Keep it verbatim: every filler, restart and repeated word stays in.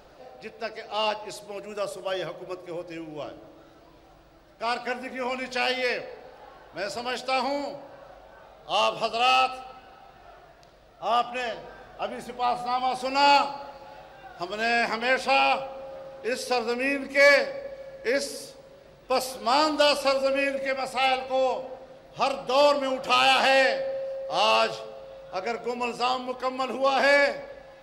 जितना कि आज इस मौजूदा सूबाई हुकूमत के होते हुआ है। कारकर्दगी होनी चाहिए। मैं समझता हूँ आप हजरात, आपने अभी सिपाहनामा सुना। हमने हमेशा इस सरजमीन के, इस पसमानदा सरजमीन के मसाइल को हर दौर में उठाया है। आज अगर गुम इल्ज़ाम मुकम्मल हुआ है